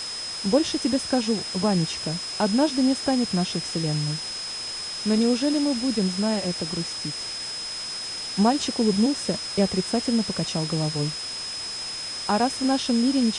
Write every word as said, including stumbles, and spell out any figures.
Больше тебе скажу, Ванечка, однажды не станет нашей вселенной. Но неужели мы будем, зная это, грустить? Мальчик улыбнулся и отрицательно покачал головой. А раз в нашем мире ничего